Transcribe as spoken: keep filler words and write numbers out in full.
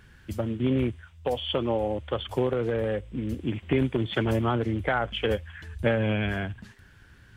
i bambini possano trascorrere mh, il tempo insieme alle madri in carcere, eh,